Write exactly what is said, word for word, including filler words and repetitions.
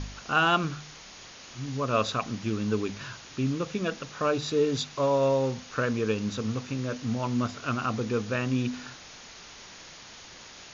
Um, what else happened during the week? Been looking at the prices of Premier Inns. I'm looking at Monmouth and Abergavenny.